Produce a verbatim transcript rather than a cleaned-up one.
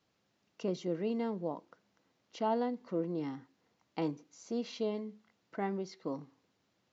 Casuarina Walk Jalan Kurnia and Xishan Primary School